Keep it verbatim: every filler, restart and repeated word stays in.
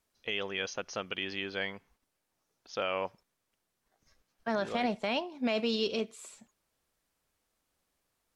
alias that somebody's using. So. Well, if like... anything, maybe it's